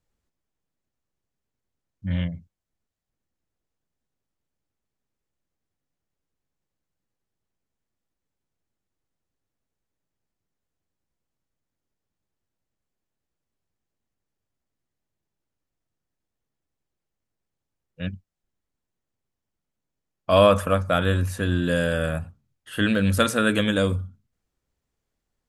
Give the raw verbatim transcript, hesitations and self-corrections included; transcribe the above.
مم. مم. اه اتفرجت عليه في ال- الفيلم المسلسل ده جميل قوي.